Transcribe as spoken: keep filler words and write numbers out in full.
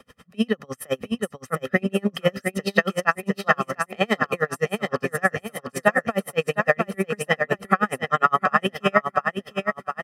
beatable savings for premium gifts to show-stopping flowers and irresistible desserts. Start by saving thirty-three percent with Prime on all body care, body care, body